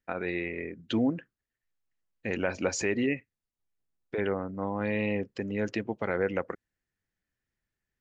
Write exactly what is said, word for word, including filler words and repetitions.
la de Dune, eh, la, la serie, pero no he tenido el tiempo para verla.